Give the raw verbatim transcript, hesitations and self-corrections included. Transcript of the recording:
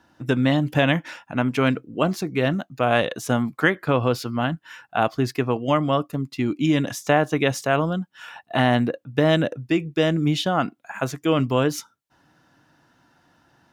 the Man Penner, and I'm joined once again by some great co-hosts of mine. Uh, please give a warm welcome to Ian Stadsaga Stadelman and Ben Big Ben Michon. How's it going, boys?